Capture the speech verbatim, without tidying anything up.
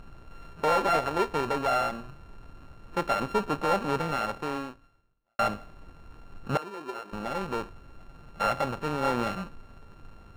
Với các em không biết thì bây giờ cái cảm xúc của cô út như thế nào khi à, đến bây giờ mình mới được ở trong một cái ngôi nhà